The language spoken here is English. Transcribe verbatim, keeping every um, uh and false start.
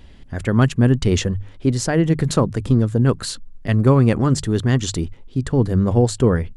After much meditation, he decided to consult the King of the Nooks, and going at once to His Majesty, he told him the whole story.